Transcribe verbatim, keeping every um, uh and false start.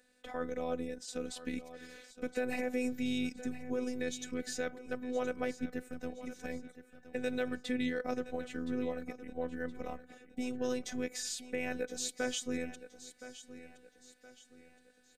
target audience, so to speak, but then having the, the willingness to accept, number one, it might be different than what you think, and then number two, to your other points you really want to get more of your input on, being willing to expand it, especially, especially, especially,